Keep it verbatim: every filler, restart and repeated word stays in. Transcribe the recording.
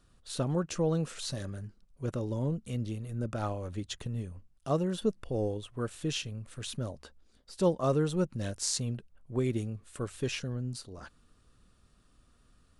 Some were trolling for salmon, with a lone Indian in the bow of each canoe. Others with poles were fishing for smelt. Still others with nets seemed waiting for fishermen's luck.